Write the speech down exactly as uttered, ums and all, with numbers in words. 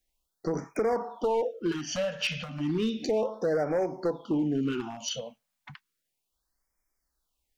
Purtroppo l'esercito nemico era molto più numeroso.